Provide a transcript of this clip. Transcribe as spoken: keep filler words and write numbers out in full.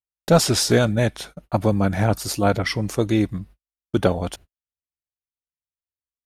Das ist sehr nett, aber mein Herz ist leider schon vergeben, bedauerte